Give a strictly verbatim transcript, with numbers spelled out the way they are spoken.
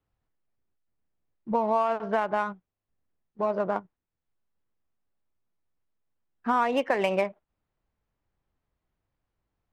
बहुत ज्यादा। बहुत ज्यादा। हाँ, ये कर लेंगे।